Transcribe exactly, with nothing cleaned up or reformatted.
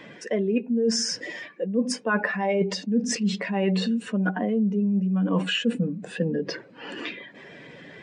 Erlebnis, Nutzbarkeit, Nützlichkeit von allen Dingen, die man auf Schiffen findet.